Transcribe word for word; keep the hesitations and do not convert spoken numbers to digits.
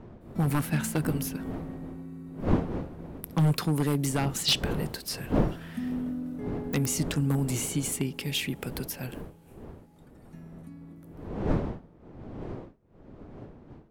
On va faire ça comme ça. On me trouverait bizarre si je parlais toute seule. Même si tout le monde ici sait que je suis pas toute seule.